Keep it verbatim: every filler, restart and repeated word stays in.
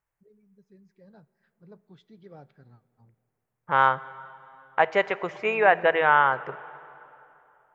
In the sense क्या है ना, मतलब कुश्ती की बात कर रहा हूँ। हाँ अच्छा अच्छा, कुश्ती की बात कर रहे हो, हाँ तो